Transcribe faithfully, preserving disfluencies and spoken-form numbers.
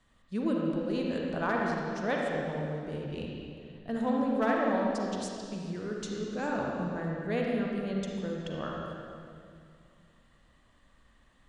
You wouldn't believe it, but I was a dreadful homely baby, and homely right along till just a year or two ago, when my red hair began to grow dark.